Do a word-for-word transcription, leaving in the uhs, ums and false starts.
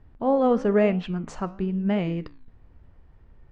All those arrangements have been made.